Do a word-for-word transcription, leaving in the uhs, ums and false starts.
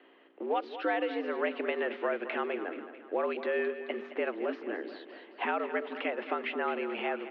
What strategies are recommended for overcoming them? What do we do instead of listeners? How to replicate the functionality we have